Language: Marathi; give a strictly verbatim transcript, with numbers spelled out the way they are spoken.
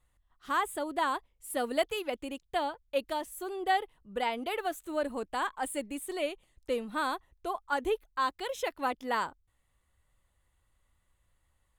हा सौदा सवलतीव्यतिरिक्त एका सुंदर, ब्रँडेड वस्तूवर होता असे दिसले तेव्हा तो अधिक आकर्षक वाटला.